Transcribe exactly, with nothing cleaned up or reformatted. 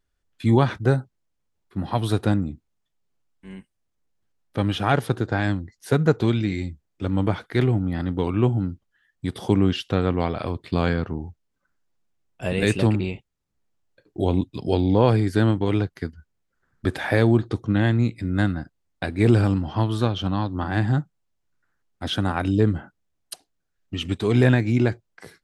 في واحدة في محافظة تانية، مم. فمش عارفة تتعامل. تصدق تقول لي ايه لما بحكي لهم؟ يعني بقول لهم يدخلوا يشتغلوا على اوتلاير و... قالت لك لقيتهم ايه؟ وال... والله زي ما بقول لك كده، بتحاول تقنعني ان انا اجيلها المحافظة عشان اقعد معاها، عشان اعلمها. مش بتقول لي انا اجيلك؟